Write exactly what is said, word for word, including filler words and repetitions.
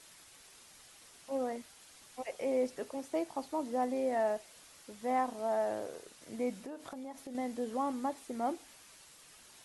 Ouais. Ouais, et je te conseille franchement d'y aller euh, vers euh, les deux premières semaines de juin maximum.